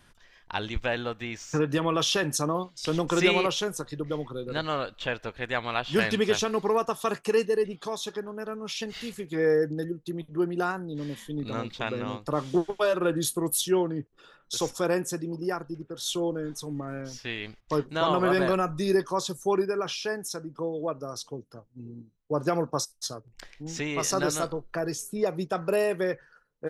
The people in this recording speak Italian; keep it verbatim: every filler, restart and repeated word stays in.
A livello di... Crediamo alla scienza, no? Se non crediamo sì. alla scienza, a chi dobbiamo credere? No, no, certo, crediamo alla scienza. Gli ultimi che ci hanno provato a far credere di cose che non erano scientifiche negli ultimi duemila anni non è finita non molto bene. Tra guerre, distruzioni, sofferenze di miliardi di persone, insomma. È... Sì. Poi no, quando vabbè. mi vengono a dire cose fuori dalla scienza, dico, guarda, ascolta, guardiamo il passato. Il sì, passato no, è no. stato carestia, vita breve,